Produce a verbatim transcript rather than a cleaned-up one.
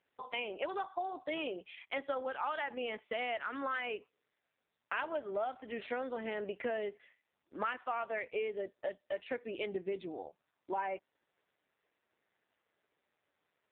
thing. It was a whole thing. And so with all that being said, I'm like, I would love to do shrooms on him because my father is a, a, a trippy individual. Like,